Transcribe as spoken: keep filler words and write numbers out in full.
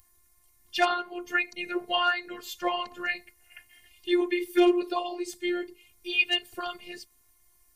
John will drink neither wine nor strong drink. He will be filled with the Holy Spirit even from his